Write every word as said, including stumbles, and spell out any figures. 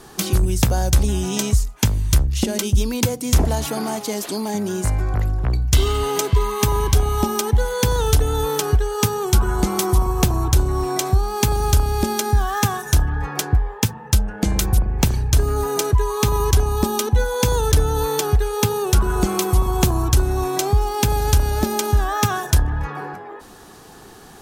She whisper, please. Shorty, give me that splash from my chest to my knees. Do, do, do, do, do, do, do, do. Do, do, do, do, do, do, do, do.